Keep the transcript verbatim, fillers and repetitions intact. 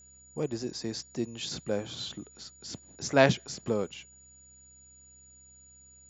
Why does it say stinge splash slash splurge?